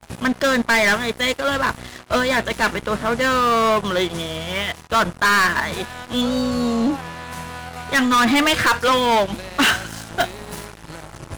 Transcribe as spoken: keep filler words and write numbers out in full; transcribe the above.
มันเกินไปแล้วไงเจ๊ก็เลยแบบเอออยากจะกลับไปตัวเท่าเดิมอะไรอย่างเงี้ยก่อนตายอืมอย่างน้อยให้ไม่ขับลง